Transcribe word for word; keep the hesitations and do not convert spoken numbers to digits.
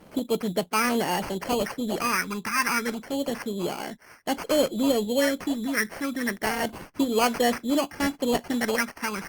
people to define us and tell us who we are when God already told us who we are. That's it. We are royalty. We are children of God. He loves us. We don't have to let somebody else tell us